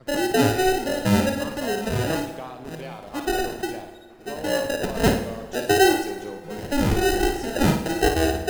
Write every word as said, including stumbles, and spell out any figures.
nucleare,